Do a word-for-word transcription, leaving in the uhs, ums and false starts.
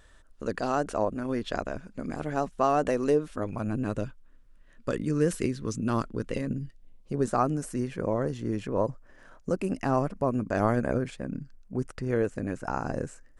For the gods all know each other, no matter how far they live from one another. But Ulysses was not within. He was on the seashore as usual, looking out upon the barren ocean, with tears in his eyes.